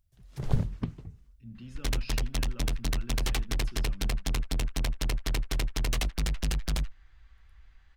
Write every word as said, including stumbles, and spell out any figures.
In dieser Maschine laufen alle Fäden zusammen.